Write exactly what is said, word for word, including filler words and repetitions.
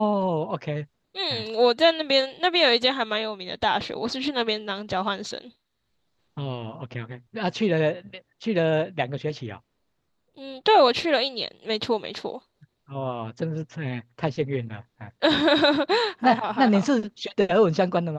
哦，OK，哎，嗯，我在那边那边有一间还蛮有名的大学，我是去那边当交换生。哦，OK OK，那去了去了两个学期哦。嗯，对，我去了一年，没错没错。哦，真是太太幸运了，哎。还那那你好还好。是学德文相关的吗？